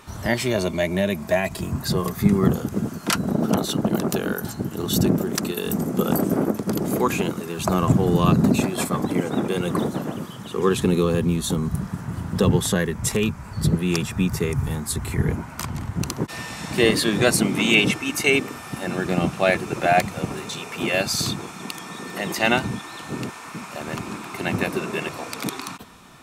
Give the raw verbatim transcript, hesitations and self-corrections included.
It actually has a magnetic backing, so if you were to put on something right there, it'll stick pretty good. But fortunately, there's not a whole lot to choose from here in the Binnacle. So we're just going to go ahead and use some double-sided tape, some V H B tape, and secure it. Okay, so we've got some V H B tape, and we're going to apply it to the back of the G P S antenna, and then connect that to the Binnacle.